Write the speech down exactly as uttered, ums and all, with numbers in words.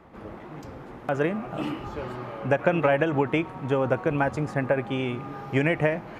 नाज़रीन, Deccan bridal boutique जो Deccan matching centre की यूनिट है,